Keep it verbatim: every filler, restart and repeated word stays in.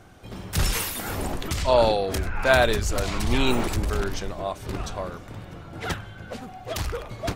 Oh, that is a mean conversion off from Tarp.